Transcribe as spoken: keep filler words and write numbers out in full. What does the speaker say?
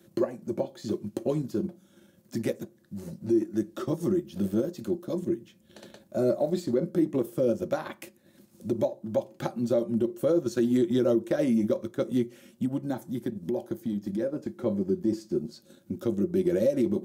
break the boxes up and point them to get the, the, the coverage, the vertical coverage. Uh, obviously, when people are further back, the box, box patterns opened up further, so you, you're okay. You got the you you wouldn't have you could block a few together to cover the distance and cover a bigger area. But